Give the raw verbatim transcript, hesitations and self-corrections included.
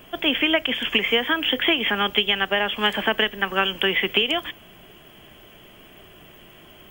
Τότε οι φύλακες τους πλησίασαν, τους εξήγησαν ότι για να περάσουν μέσα θα πρέπει να βγάλουν το εισιτήριο.